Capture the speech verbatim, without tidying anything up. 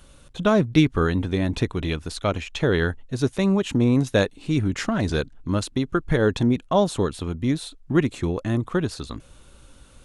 To dive deeper into the antiquity of the Scottish Terrier is a thing which means that he who tries it must be prepared to meet all sorts of abuse, ridicule, and criticism.